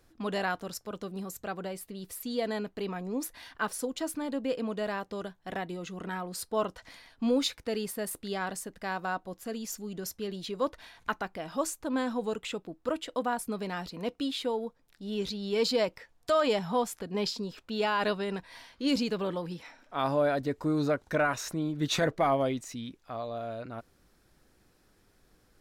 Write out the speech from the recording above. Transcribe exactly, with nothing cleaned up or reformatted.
Moderátor sportovního zpravodajství v C N N Prima News a v současné době i moderátor radiožurnálu Sport. Muž, který se s P R setkává po celý svůj dospělý život a také host mého workshopu Proč o vás novináři nepíšou, Jiří Ježek. To je host dnešních P R-ovin. Jiří, to bylo dlouhý. Ahoj a děkuju za krásný, vyčerpávající, ale na